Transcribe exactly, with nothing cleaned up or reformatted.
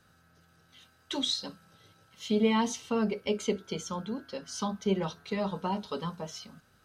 Tous, Phileas Fogg excepté sans doute, sentaient leur cœur battre d'impatience.